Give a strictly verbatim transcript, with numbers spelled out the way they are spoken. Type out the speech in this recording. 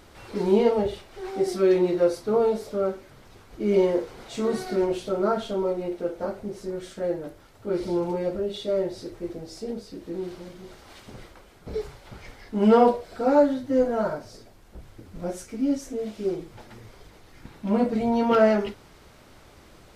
немощь и свое недостоинство, и чувствуем, что наша молитва так несовершенна. Поэтому мы обращаемся к этим всем святым Богу. Но каждый раз, в воскресный день, мы принимаем